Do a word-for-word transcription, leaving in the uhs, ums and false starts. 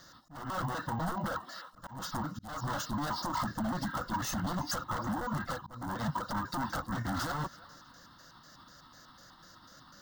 Она об этом думает, потому что я знаю, что меня слушают люди, которые еще видят церковные, как мы говорим, которые только приближают.